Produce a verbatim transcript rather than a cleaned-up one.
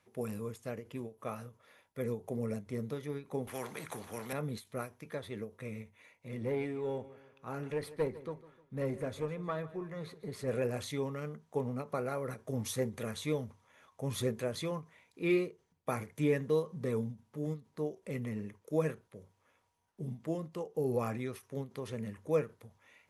puedo estar equivocado, pero como la entiendo yo y conforme, y conforme a mis prácticas y lo que he leído al respecto, meditación y mindfulness eh, se relacionan con una palabra, concentración, concentración y partiendo de un punto en el cuerpo, un punto o varios puntos en el cuerpo.